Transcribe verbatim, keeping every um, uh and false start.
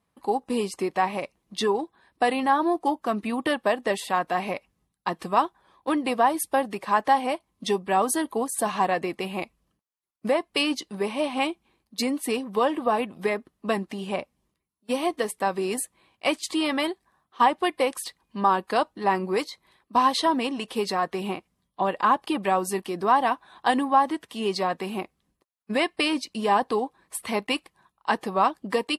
को भेज देता है जो परिणामों को कंप्यूटर पर दर्शाता है अथवा उन डिवाइस पर दिखाता है जो ब्राउजर को सहारा देते हैं। वेब पेज वह हैं जिनसे वर्ल्ड वाइड वेब बनती है। यह दस्तावेज H T M L hypertext markup language भाषा में लिखे जाते हैं और आपके ब्राउजर के द्वारा अनुवादित किए जाते हैं। वेब पेज या तो स्थैतिक अथवा गतिक